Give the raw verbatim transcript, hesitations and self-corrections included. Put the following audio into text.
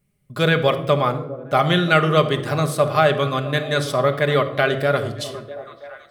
ରେ ବର୍ତ୍ତମାନ ତାମିଲନାଡୁର ବିଧାନସଭା ଏବଂ ଅନ୍ୟାନ୍ୟ ସରକାରୀ ଅଟ୍ଟାଳିକା ରହିଛି ।